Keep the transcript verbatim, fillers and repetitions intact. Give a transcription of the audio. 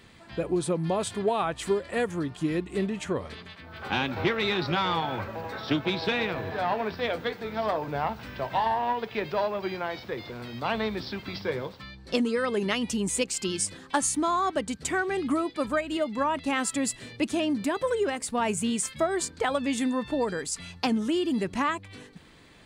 that was a must-watch for every kid in Detroit. And here he is now, Soupy Sales. Yeah, I want to say a great big hello now to all the kids all over the United States. And my name is Soupy Sales. In the early nineteen sixties, a small but determined group of radio broadcasters became W X Y Z's first television reporters, and leading the pack,